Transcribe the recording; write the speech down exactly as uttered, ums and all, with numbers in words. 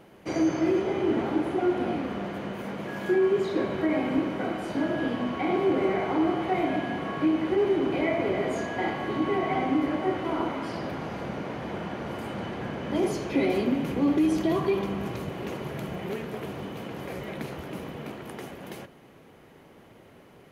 Completely non-smoking. Please refrain from smoking anywhere on the train, including areas at either end of the cars. This train will be stopping.